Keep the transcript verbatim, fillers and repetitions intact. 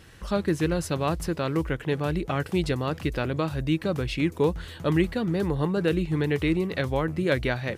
के ज़िला सवात से ताल्लुक़ रखने वाली आठवीं जमात की तालिबा हदीका बशीर को अमरीका में मोहम्मद अली ह्यूमैनिटेरियन अवार्ड दिया गया है।